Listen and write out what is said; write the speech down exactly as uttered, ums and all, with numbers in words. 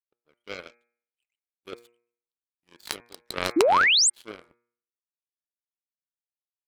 like that. But you simply drop that in.